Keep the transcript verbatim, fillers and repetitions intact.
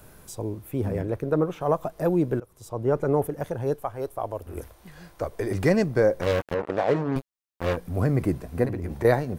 يحصل فيها يعني، لكن ده ملوش علاقه قوي بالاقتصاديات لانه في الاخر هيدفع هيدفع برضه يعني. طب الجانب العلمي مهم جدا، الجانب الابداعي